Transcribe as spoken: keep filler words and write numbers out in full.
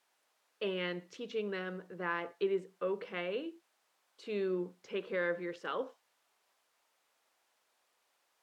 and teaching them that it is okay to take care of yourself